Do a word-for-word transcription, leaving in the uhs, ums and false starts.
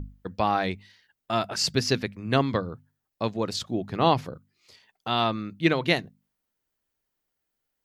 by a, a specific number of what a school can offer. Um, you know, again,